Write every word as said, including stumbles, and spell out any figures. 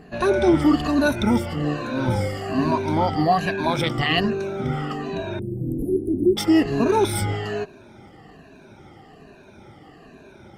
Tamtą furtką na wprost. Mo, mo, może, może ten? Roz.